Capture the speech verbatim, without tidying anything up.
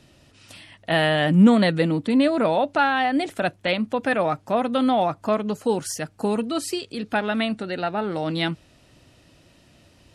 Eh, non è venuto in Europa. Nel frattempo però accordo no, accordo forse, accordo sì, il Parlamento della Vallonia